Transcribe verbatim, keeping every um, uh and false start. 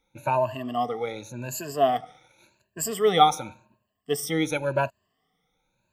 and follow him in all their ways. And this is uh, this is really awesome. This series that we're about to